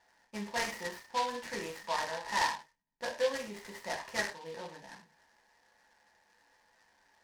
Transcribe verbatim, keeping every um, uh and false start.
in places fallen trees barred our path, but Billy used to step carefully over them.